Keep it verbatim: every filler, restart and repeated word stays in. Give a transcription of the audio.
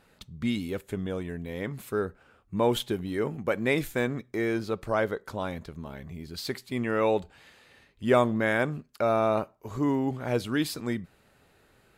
be a familiar name for most of you, but Nathan is a private client of mine. He's a sixteen-year-old young man uh, who has recently